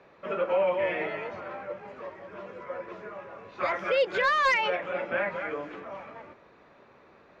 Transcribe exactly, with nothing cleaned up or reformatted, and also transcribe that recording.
To the ball game. Let's see Joy.